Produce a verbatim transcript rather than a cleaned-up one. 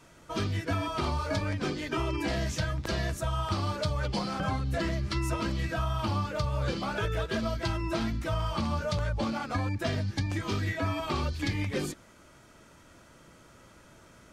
Ogni d'oro, in ogni notte c'è un tesoro, e buonanotte, sogni d'oro, e Paracadelo canta in coro, e buonanotte, chiudi gli occhi che si